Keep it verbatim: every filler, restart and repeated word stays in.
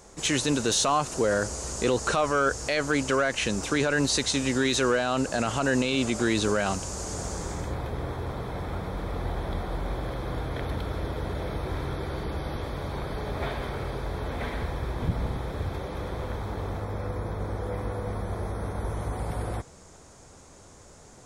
Features into the software, it'll cover every direction, three hundred sixty degrees around and one hundred eighty degrees around.